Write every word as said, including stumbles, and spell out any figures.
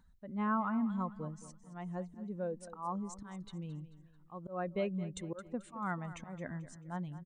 But now I am helpless, and my husband devotes all his time to me, although I beg him to work the farm and try to earn some money.